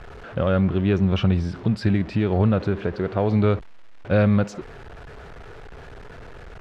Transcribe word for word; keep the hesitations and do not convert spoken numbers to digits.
In eurem Revier sind wahrscheinlich unzählige Tiere, Hunderte, vielleicht sogar Tausende. Ähm, jetzt